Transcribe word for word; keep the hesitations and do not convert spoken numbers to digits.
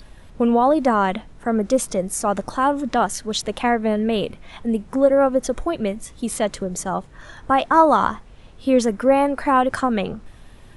When Wally Dodd, from a distance, saw the cloud of dust which the caravan made, and the glitter of its appointments, he said to himself, "By Allah! Here's a grand crowd coming."